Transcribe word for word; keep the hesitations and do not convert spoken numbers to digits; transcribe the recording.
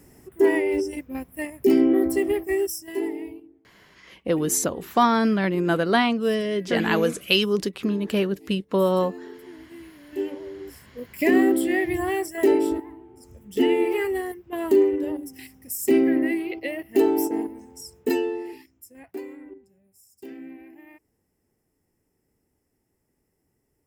crazy, but they're not typically the same. It was so fun learning another language, and I was able to communicate with people. Count trivializations of Jill and Mondos, because secretly it helps us to understand.